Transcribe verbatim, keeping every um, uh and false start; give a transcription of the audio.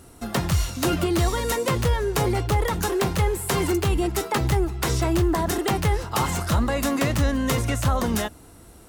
Елгелі ғой міндетім, бөлек бір құрметім, сезім деген кітаптың ашайын ба бір бетін. Асыққанбай күнге түн еске салдың